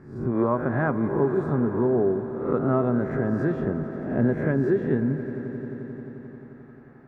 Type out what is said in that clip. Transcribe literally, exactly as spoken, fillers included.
We often have, we focus on the goal, but not on the transition. And the transition